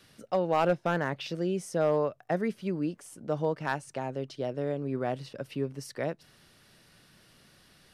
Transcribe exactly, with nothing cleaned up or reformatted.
A lot of fun, actually. So every few weeks, the whole cast gathered together and we read a few of the scripts.